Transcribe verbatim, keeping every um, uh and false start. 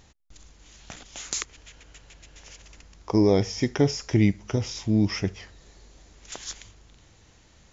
классика скрипка слушать